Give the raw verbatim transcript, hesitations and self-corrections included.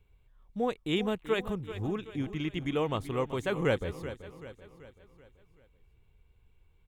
মই এইমাত্ৰ এখন ভুল ইউটিলিটি বিলৰ মাচুলৰ পইচা ঘূৰাই পাইছোঁ।